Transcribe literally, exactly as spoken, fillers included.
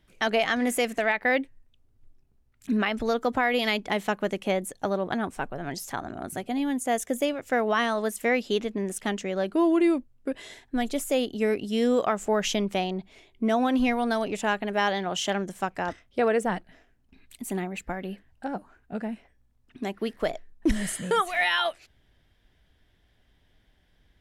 Okay, I'm going to say for the record, my political party, and I, I fuck with the kids a little. I don't fuck with them. I just tell them. I was like, anyone says, because they were, for a while, it was very heated in this country. Like, oh, what do you... I'm like, just say you're you are for Sinn Féin. No one here will know what you're talking about, and it'll shut them the fuck up. Yeah, what is that? It's an Irish party. Oh, okay. Like, we quit. We're out.